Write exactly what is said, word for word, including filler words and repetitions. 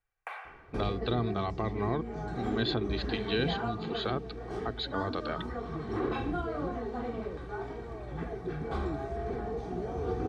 Del tram de la part nord només se'n distingeix un fossat excavat a terra.